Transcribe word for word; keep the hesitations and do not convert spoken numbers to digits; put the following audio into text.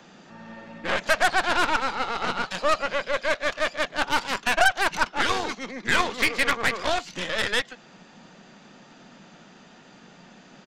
Lu, Lu, sind Sie noch bei Trost?